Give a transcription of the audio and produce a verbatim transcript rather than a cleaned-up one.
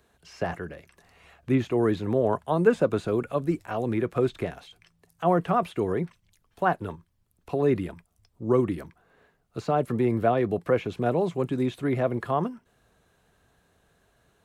Saturday. These stories and more on this episode of the Alameda Postcast. Our top story, platinum, palladium, rhodium. Aside from being valuable precious metals, what do these three have in common?